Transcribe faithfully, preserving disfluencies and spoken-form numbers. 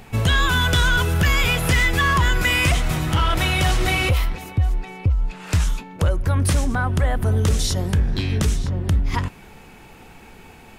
Welcome to my revolution.